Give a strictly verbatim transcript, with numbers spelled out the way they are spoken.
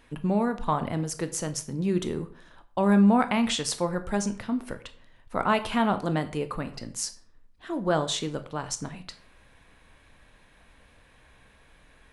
more upon Emma's good sense than you do, or am more anxious for her present comfort, for I cannot lament the acquaintance. How well she looked last night!